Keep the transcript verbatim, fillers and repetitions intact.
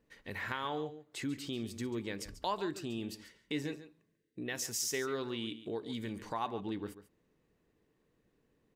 And how two teams do against other teams isn't necessarily or even probably